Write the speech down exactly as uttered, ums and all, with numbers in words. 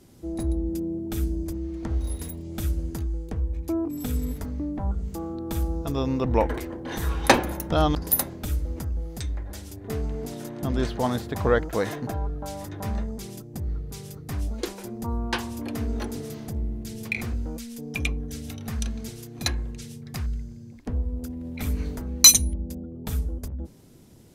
And then the block. Then, and this one is the correct way.